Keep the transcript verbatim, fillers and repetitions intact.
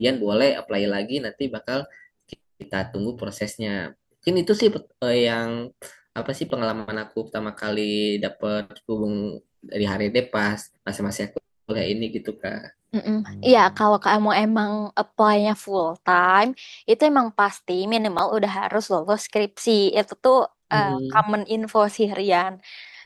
kemudian boleh apply lagi, nanti bakal kita tunggu prosesnya. Mungkin itu sih eh, yang apa sih pengalaman aku pertama kali dapet hubung dari H R D pas masa-masa aku kuliah ini gitu Kak. Mm-mm. Iya, kalau kamu emang apply-nya full time, itu emang pasti minimal udah harus lulus skripsi. Itu tuh uh, Hmm. common info sih Rian.